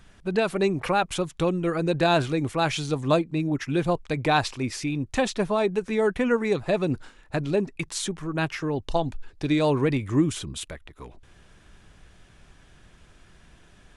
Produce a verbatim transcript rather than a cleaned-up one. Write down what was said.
The deafening claps of thunder and the dazzling flashes of lightning which lit up the ghastly scene testified that the artillery of heaven had lent its supernatural pomp to the already gruesome spectacle.